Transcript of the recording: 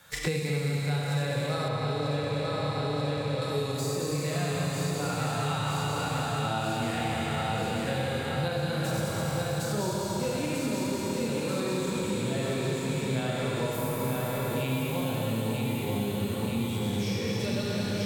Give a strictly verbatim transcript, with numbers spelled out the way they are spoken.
Taking contact, wow, cool, silly downs. Ah, yeah, yeah. So, yeah, you know, you know, you know, you know,